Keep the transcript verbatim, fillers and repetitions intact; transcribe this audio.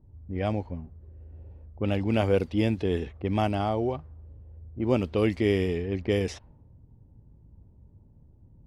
digamos, con, con algunas vertientes que emana agua. Y bueno, todo el que, el que es